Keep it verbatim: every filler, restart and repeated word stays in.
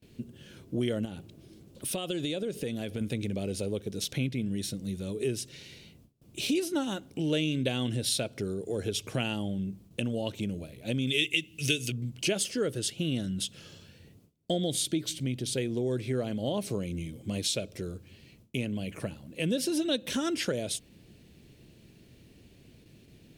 we are not. Father, the other thing I've been thinking about as I look at this painting recently, though, is he's not laying down his scepter or his crown and walking away. I mean, it, it, the, the gesture of his hands almost speaks to me to say, Lord, here I'm offering you my scepter and my crown. And this isn't a contrast